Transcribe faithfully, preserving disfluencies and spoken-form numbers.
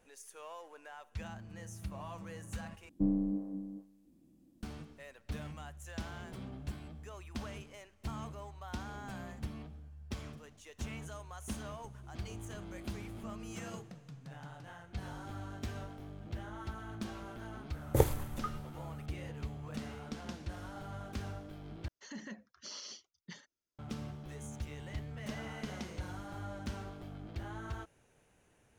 This tall when I've gotten as far as I can, and I've done my time. Go your way and I'll go mine. You put your chains on my soul, I need to break free from you. Nah, nah, nah, nah, nah, nah, nah, nah. I wanna get away. Nah, nah, nah, nah. This killing me. Nah, nah, nah, nah.